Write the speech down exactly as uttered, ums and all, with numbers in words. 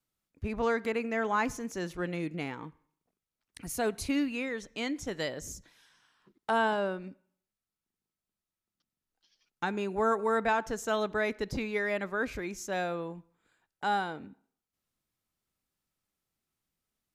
People are getting their licenses renewed now. So two years into this, um, I mean, we're we're about to celebrate the two-year anniversary. So, um,